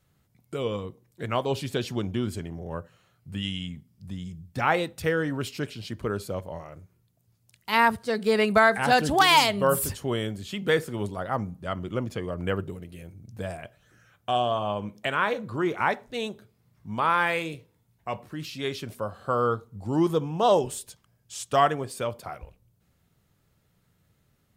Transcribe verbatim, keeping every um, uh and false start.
Uh, and although she said she wouldn't do this anymore, the the dietary restrictions she put herself on after giving birth after to twins, giving birth to twins, she basically was like, "I'm, I'm let me tell you, I'm never doing again that." Um, and I agree. I think my appreciation for her grew the most starting with Self-Titled.